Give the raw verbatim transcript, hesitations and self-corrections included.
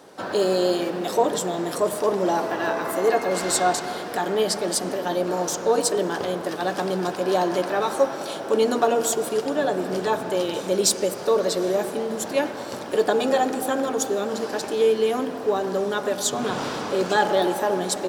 Eh, mejor, es una mejor fórmula para acceder a través de esos carnés que les entregaremos hoy. Se les entregará también material de trabajo, poniendo en valor su figura, la dignidad de, del inspector de seguridad industrial, pero también garantizando a los ciudadanos de Castilla y León, cuando una persona eh, va a realizar una inspección